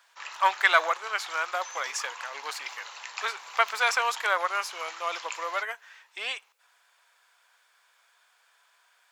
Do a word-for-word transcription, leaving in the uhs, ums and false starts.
Aunque la Guardia Nacional andaba por ahí cerca, algo así dijeron. Pues para empezar ya sabemos que la Guardia Nacional no vale para pura verga. Y